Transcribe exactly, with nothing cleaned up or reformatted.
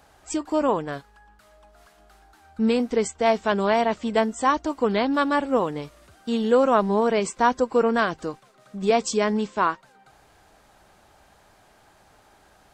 Zio Corona. Mentre Stefano era fidanzato con Emma Marrone, il loro amore è stato coronato, dieci anni fa,